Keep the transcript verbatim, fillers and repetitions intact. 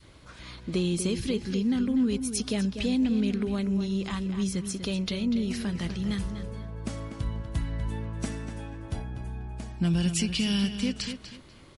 dia izay Fredilina aloha no entintsika ampiaina melohan'ny aloizantsika indray ny fandalinana. Nambarantsika teto